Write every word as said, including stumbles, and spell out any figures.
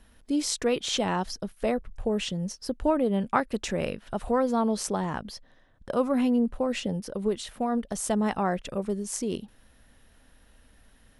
These straight shafts of fair proportions supported an architrave of horizontal slabs, the overhanging portions of which formed a semi-arch over the sea.